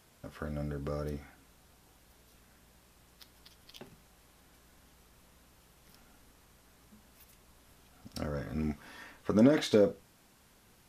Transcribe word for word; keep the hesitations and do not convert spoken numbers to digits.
for an underbody. Alright, and for the next step,